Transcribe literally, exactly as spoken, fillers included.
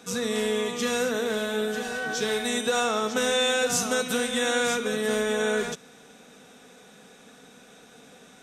که شنیدم اسم تو گریه